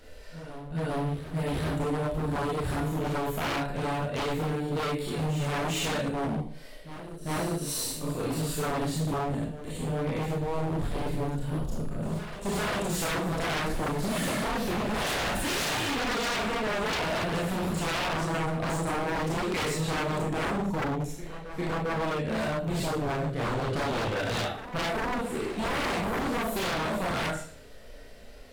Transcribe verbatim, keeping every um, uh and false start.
Um, ja, je gaat dingen op een manier gaan voor heel vaak uh, even een weekje in je huisje en dan, ja, dat is ook wel iets als veel mensen doen, dat je dan weer even een mooie omgeving, want het helpt ook wel. Het is wel interessant wat eruit komt. En volgend jaar, als het dan, als het dan wel druk is en zo, wat er dan komt, vind ik ook wel weer uh, bijzonder. Ja, dat kan wel, ja. Maar ik hoor het wel veel vanuit